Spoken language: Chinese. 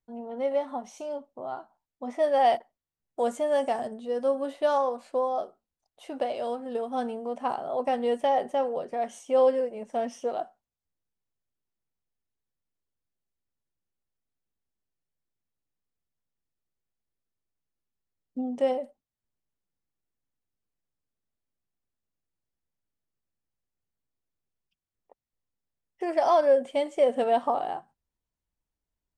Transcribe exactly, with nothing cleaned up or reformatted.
你们那边好幸福啊！我现在，我现在感觉都不需要说去北欧是流放宁古塔了，我感觉在在我这儿西欧就已经算是了。嗯，对，就是澳洲的天气也特别好呀。